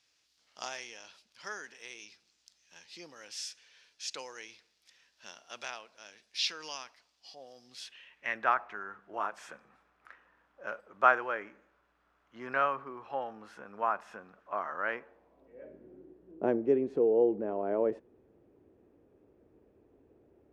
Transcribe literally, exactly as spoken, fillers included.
I uh, heard a, a humorous story uh, about uh, Sherlock Holmes and Doctor Watson. Uh, by the way, you know who Holmes and Watson are, right? Yeah. I'm getting so old now, I always